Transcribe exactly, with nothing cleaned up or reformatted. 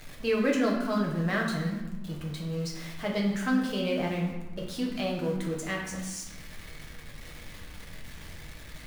The original cone of the mountain, he continues, had been truncated at an acute angle to its axis.